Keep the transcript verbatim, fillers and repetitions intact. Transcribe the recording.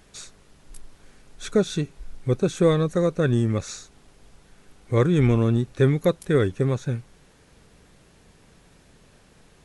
しかし、私はあなた方に言います。悪いものに手向かってはいけません。